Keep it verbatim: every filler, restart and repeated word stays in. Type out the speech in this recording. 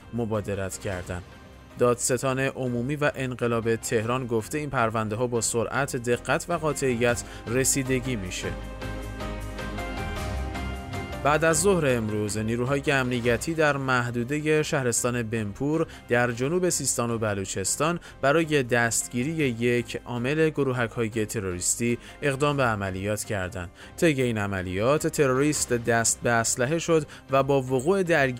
مبادرت کردند. دادستان عمومی و انقلاب تهران گفته این پرونده ها با سرعت، دقت و قاطعیت رسیدگی میشه. بعد از ظهر امروز نیروهای امنیتی در محدوده شهرستان بنپور در جنوب سیستان و بلوچستان برای دستگیری یک عامل گروهک‌های تروریستی اقدام به عملیات کردند. طی این عملیات تروریست دست به اسلحه شد و با وقوع درگیری